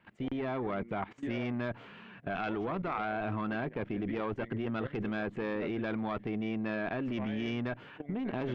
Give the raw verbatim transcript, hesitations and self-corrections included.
وتحسين الوضع هناك في ليبيا وتقديم الخدمات إلى المواطنين الليبيين من أجل